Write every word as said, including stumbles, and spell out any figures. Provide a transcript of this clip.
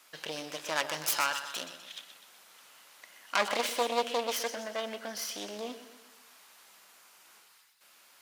a prenderti, ad agganciarti. Altre serie che hai visto che magari mi consigli?